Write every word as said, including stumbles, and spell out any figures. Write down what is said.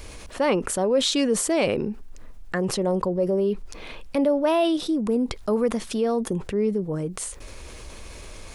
"Thanks, I wish you the same," answered Uncle Wiggily, and away he went over the fields and through the woods.